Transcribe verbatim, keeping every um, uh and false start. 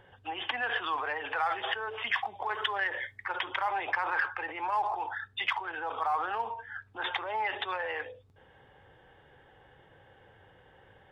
Наистина са добре, здрави са. Всичко, което е, като Травник казах преди малко, всичко е забравено. Настроението е